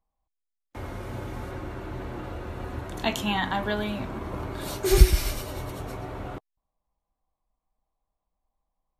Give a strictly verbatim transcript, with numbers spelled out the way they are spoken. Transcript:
I can't. I really...